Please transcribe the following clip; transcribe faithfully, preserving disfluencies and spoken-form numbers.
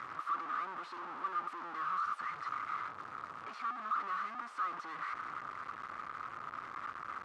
vor dem einwöchigen Urlaub wegen der Hochzeit. Ich habe noch eine halbe Seite.